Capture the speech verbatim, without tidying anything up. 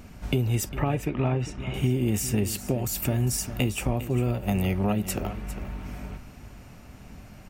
In his private life, he is a sports fan, a traveler, and a writer.